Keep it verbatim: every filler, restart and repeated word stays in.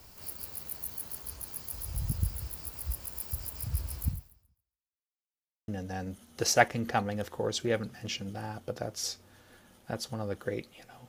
And then the second coming, of course, we haven't mentioned that, but that's that's one of the great, you know,